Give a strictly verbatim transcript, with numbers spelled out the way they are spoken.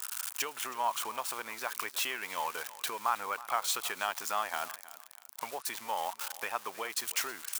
Job's remarks were not of an exactly cheering order to a man who had passed such a night as I had, and what is more, they had the weight of truth.